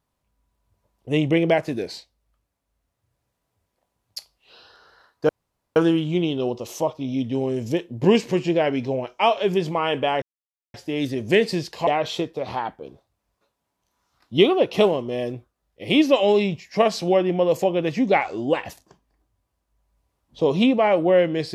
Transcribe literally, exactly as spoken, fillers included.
And then you bring it back to this. W W E, you need to know what the fuck are you doing. Bruce Pritchard got to be going out of his mind backstage. If Vince is calling that shit to happen, you're going to kill him, man. And he's the only trustworthy motherfucker that you got left. So he might wear Mister